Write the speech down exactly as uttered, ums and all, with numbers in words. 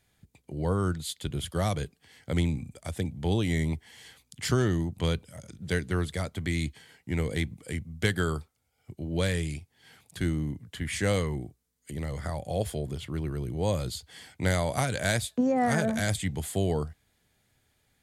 words to describe it. I mean, I think bullying, true, but there there's got to be, you know, a a bigger way to to show, you know, how awful this really really was. Now, I had asked yeah. I had asked you before